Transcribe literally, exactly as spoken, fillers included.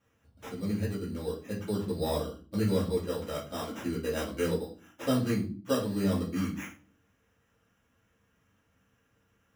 So let me head to the north, head towards the water. Let me go on hotels dot com and see what they have available. Something probably on the beach.